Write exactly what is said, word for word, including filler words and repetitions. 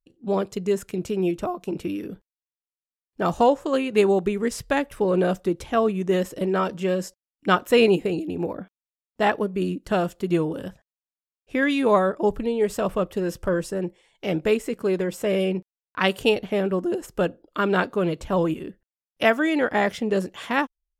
want to discontinue talking to you. Now, hopefully they will be respectful enough to tell you this and not just not say anything anymore. That would be tough to deal with. Here you are opening yourself up to this person, and basically they're saying, I can't handle this, but I'm not going to tell you. Every interaction doesn't have